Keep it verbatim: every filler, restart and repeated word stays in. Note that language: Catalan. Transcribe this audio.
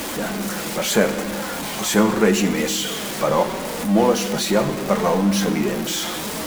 Per cert, el seu règim és, però, molt especial per raons evidents.